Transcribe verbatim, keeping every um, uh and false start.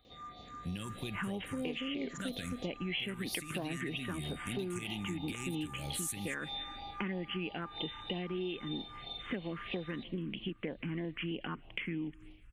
No quid pro quo. Nothing. That you shouldn't deprive yourself of food. Students need to keep their energy up to study, and civil servants need to keep their energy up to